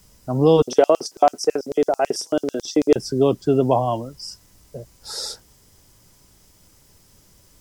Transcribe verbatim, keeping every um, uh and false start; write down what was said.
I'm a little jealous. God sends me to Iceland and she gets to go to the Bahamas.